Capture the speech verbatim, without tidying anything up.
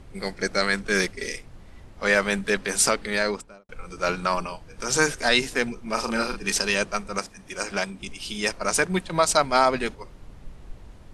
completamente de que obviamente pensó que me iba a gustar, pero en total no, no. Entonces ahí se, más o menos utilizaría tanto las mentiras blanquirijillas para ser mucho más amable con,